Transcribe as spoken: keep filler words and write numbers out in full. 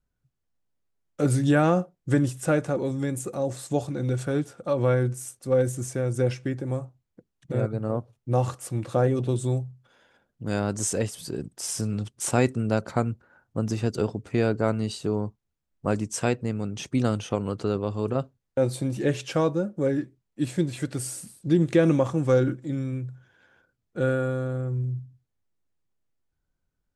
Also ja, wenn ich Zeit habe, also wenn es aufs Wochenende fällt, aber weil es, du weißt, es ist ja sehr spät immer, äh, Ja, genau. nachts um drei oder so. Ja, das ist echt, das sind Zeiten, da kann man sich als Europäer gar nicht so mal die Zeit nehmen und ein Spiel anschauen unter der Woche, oder? Ja, das finde ich echt schade, weil ich finde, ich würde das liebend gerne machen, weil in, ähm,